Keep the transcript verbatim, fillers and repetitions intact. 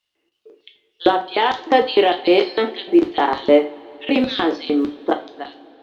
La piazza di Ravenna Capitale rimase immutata.